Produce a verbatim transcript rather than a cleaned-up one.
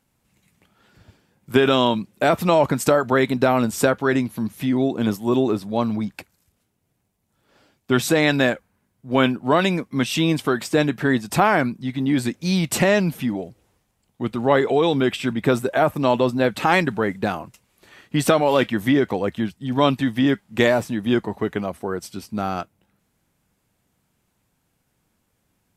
that um, ethanol can start breaking down and separating from fuel in as little as one week. They're saying that when running machines for extended periods of time, you can use the E ten fuel with the right oil mixture because the ethanol doesn't have time to break down. He's talking about like your vehicle, like you you run through vehicle, gas in your vehicle quick enough where it's just not